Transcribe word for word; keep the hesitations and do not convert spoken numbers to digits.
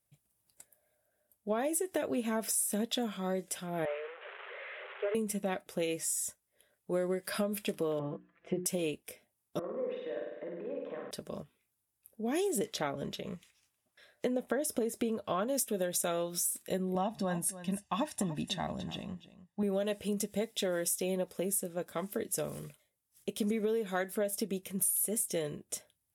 Why is it that we have such a hard time getting to that place where we're comfortable to take ownership and be accountable? Why is it challenging? In the first place, being honest with ourselves and loved ones can often be challenging. We want to paint a picture or stay in a place of a comfort zone. It can be really hard for us to be consistent